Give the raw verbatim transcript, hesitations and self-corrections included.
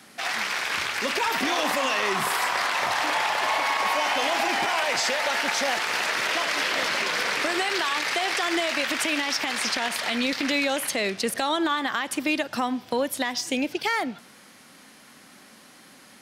Look how beautiful it is. It's like a lovely pie shaped like a check. Remember, they've done their bit for Teenage Cancer Trust and you can do yours too. Just go online at itv.com forward slash sing if you can.